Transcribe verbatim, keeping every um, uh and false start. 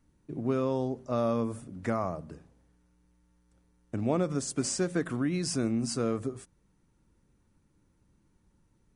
will of God. And one of the specific reasons of